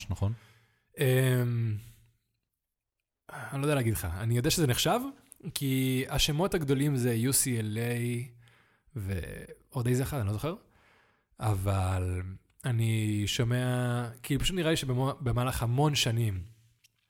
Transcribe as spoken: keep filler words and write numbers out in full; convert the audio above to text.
נכון? אני לא יודע להגיד לך, אני יודע שזה נחשב, כי השמות הגדולים זה יו סי אל איי ועוד איזה אחד, אני לא זוכר, אבל אני שומע, כי פשוט נראה לי שבמהלך המון שנים,